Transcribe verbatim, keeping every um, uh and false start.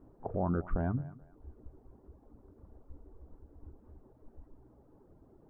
corner trim,